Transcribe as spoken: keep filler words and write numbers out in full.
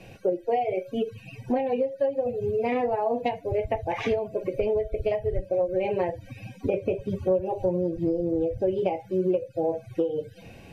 pues puede decir, bueno, yo estoy dominado ahora por esta pasión, porque tengo este clase de problemas de este tipo, no comí bien, estoy irascible porque